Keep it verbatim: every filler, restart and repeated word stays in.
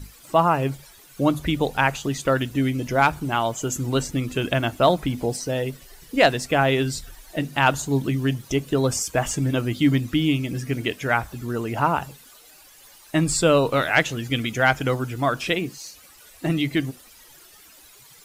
Five, once people actually started doing the draft analysis and listening to N F L people say, yeah, this guy is an absolutely ridiculous specimen of a human being and is going to get drafted really high. And so, or actually he's going to be drafted over Jamar Chase. And you could